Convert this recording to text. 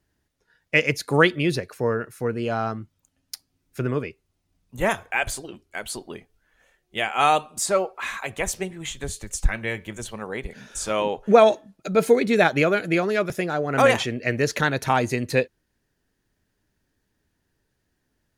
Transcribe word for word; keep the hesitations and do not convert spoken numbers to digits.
It's great music for for the um for the movie. Yeah, absolutely, absolutely. Yeah. Um. So I guess maybe we should just. It's time to give this one a rating. So well, before we do that, the other the only other thing I want to oh, mention, yeah. and this kind of ties into.